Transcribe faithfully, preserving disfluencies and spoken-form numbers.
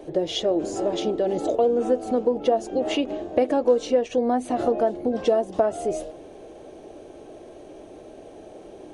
და შოუს ვაშინტონის ყველაზე ცნობილ ჯაზ კლუბში ბეკა გოჩიაშვილმა სახელგანთმულ ჯაზ ბასისტ